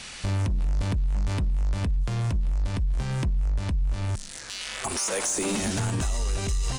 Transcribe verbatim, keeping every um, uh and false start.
I'm sexy and I know it.